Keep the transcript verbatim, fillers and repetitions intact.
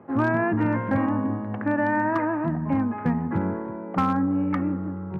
We're different, could I imprint on you?